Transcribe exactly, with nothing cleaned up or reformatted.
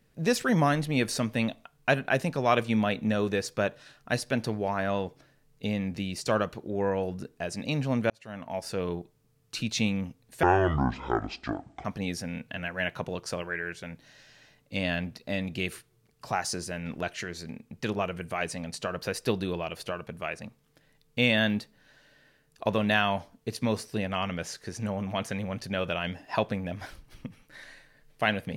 This reminds me of something, I, I think a lot of you might know this, but I spent a while in the startup world as an angel investor and also teaching founders how to start companies, and, and I ran a couple accelerators and and and gave classes and lectures and did a lot of advising on startups. I still do a lot of startup advising. And although now it's mostly anonymous because no one wants anyone to know that I'm helping them, fine with me.